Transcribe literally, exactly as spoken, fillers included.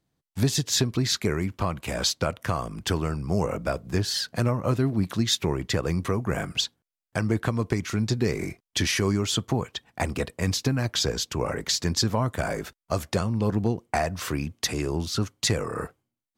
Visit simply scary podcast dot com to learn more about this and our other weekly storytelling programs. And become a patron today to show your support and get instant access to our extensive archive of downloadable ad-free tales of terror.